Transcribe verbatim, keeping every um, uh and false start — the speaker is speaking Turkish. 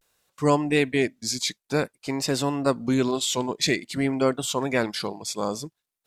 From diye bir dizi çıktı. İkinci sezonu da bu yılın sonu, şey iki bin yirmi dördün sonu gelmiş olması lazım.